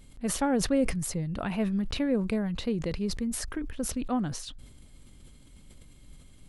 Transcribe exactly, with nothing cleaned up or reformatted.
As far as we're concerned, I have a material guarantee that he has been scrupulously honest.